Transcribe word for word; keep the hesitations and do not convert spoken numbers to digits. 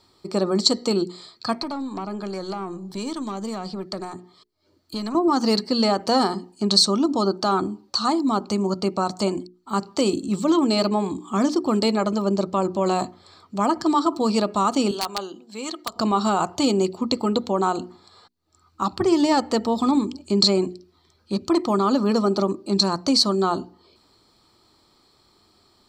இருக்கிற வெளிச்சத்தில் கட்டடம் மரங்கள் எல்லாம் வேறு மாதிரி ஆகிவிட்டன. என்னமோ மாதிரி இருக்கு இல்லையா அத்தை என்று சொல்லும்போது தான் தாயம்மாத்தை முகத்தை பார்த்தேன். அத்தை இவ்வளவு நேரமும் அழுது கொண்டே நடந்து வந்திருப்பாள் போல. வழக்கமாக போகிற பாதை இல்லாமல் வேறு பக்கமாக அத்தை என்னை கூட்டிக் கொண்டு போனாள். அப்படி இல்லையா அத்தை போகணும் என்றேன். எப்படி போனாலும் வீடு வந்துடும் என்று அத்தை சொன்னாள்.